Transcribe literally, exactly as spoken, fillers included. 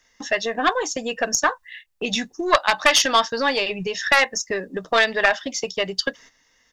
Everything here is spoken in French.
en fait. J'ai vraiment essayé comme ça. Et du coup, après, chemin faisant, il y a eu des frais, parce que le problème de l'Afrique, c'est qu'il y a des trucs